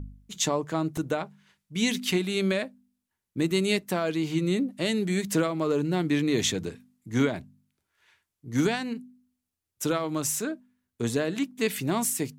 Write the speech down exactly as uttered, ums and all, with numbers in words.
çalkantıda bir kelime medeniyet tarihinin en büyük travmalarından birini yaşadı. Güven. Güven travması özellikle finans sektörü